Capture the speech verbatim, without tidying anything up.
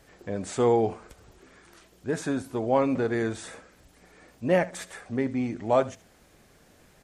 And so this is the one that is next, maybe lodged